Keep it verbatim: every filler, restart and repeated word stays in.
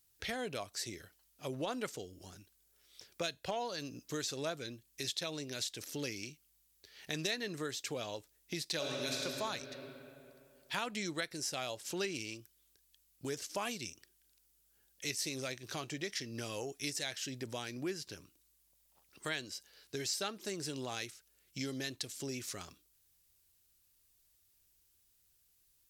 paradox here, a wonderful one. But Paul in verse eleven is telling us to flee, and then in verse twelve, he's telling us to fight. How do you reconcile fleeing with fighting? It seems like a contradiction. No, it's actually divine wisdom. Friends, there's some things in life you're meant to flee from.